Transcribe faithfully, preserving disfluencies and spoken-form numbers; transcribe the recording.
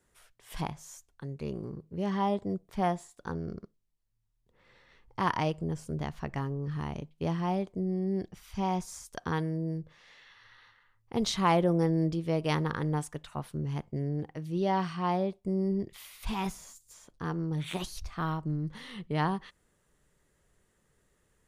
fest an Dingen. Wir halten fest an Ereignissen der Vergangenheit. Wir halten fest an Entscheidungen, die wir gerne anders getroffen hätten. Wir halten fest am Recht haben, ja.